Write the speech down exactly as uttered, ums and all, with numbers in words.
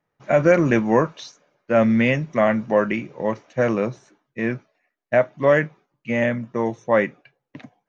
Like other liverworts, the main plant body or thallus is haploid gametophyte.